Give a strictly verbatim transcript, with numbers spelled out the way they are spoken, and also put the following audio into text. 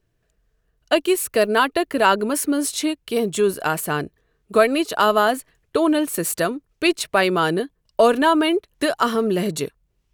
أکِس کرناٹک راگمس منٛز چھِ کینٛہہ جُز آسان، گۄڈنِچ آواز ٹونل سسٹم، پچ پیمانہٕ، ornament، تہٕ اہم لہجہٕ۔